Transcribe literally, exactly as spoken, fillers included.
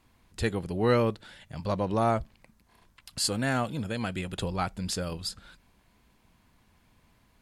take over the world and blah, blah, blah. So now, you know, they might be able to allot themselves